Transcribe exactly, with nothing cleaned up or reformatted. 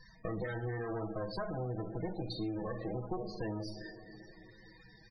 And down here in one five seven, we have a predicted to you that actually includes things